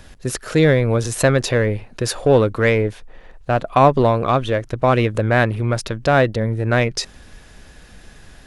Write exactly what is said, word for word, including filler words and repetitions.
This clearing was a cemetery, this hole a grave, that oblong object the body of the man who must have died during the night.